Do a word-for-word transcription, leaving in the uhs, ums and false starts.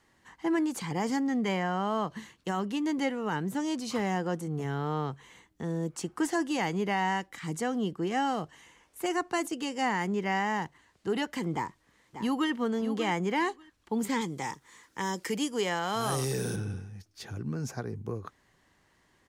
할머니 잘하셨는데요. 여기 있는 대로 완성해 주셔야 하거든요. 어, 집구석이 아니라 가정이고요. 쇠가 빠지게가 아니라 노력한다. 욕을 보는 욕을, 게 아니라 봉사한다. 아, 그리고요. 아유, 젊은 사람이 뭐